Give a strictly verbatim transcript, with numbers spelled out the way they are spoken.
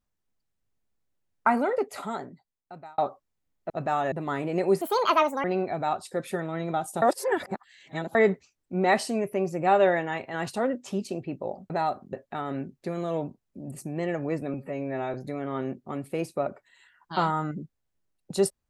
I learned a ton about about the mind, and it was the same as I was learning about scripture and learning about stuff. And I started meshing the things together, and I and I started teaching people about um, doing little this minute of wisdom thing that I was doing on on Facebook, huh. um, just